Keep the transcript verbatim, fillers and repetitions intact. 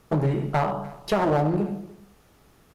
à Karawang